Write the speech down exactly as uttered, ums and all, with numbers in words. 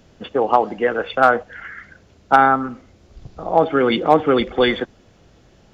to still hold together. So um, I was really, I was really pleased.